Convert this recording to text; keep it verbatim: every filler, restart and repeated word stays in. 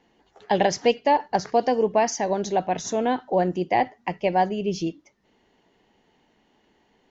El respecte es pot agrupar segons la persona o entitat a què va dirigit.